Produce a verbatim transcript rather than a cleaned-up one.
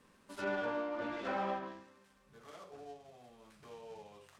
De nuevo, un, dos,